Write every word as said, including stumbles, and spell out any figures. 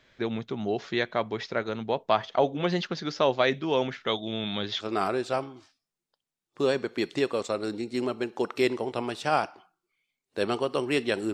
deu muito mofo e acabou estragando boa parte. Algumas a gente conseguiu salvar e doamos para algumas ศาสนาด้วยซ้ำเพื่อให้ไปเปรียบเทียบกับศาสนาอื่นจริงๆมันเป็นกฎเกณฑ์ของธรรมชาติแต่มันก็ต้องเรียกอย่างอื่น